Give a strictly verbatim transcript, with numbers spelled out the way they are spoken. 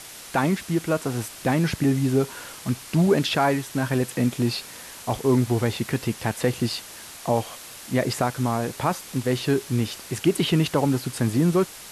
dein Spielplatz, das ist deine Spielwiese und du entscheidest nachher letztendlich auch irgendwo, welche Kritik tatsächlich auch, ja, ich sage mal, passt und welche nicht. Es geht sich hier nicht darum, dass du zensieren sollst.